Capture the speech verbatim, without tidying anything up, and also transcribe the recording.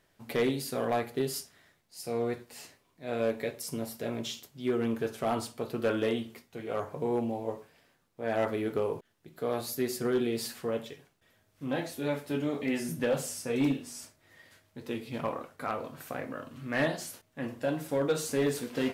case or like this, so it uh, gets not damaged during the transport to the lake, to your home or wherever you go, because this really is fragile. Next we have to do is the sails. We take our carbon fiber mast, and then for the sails we take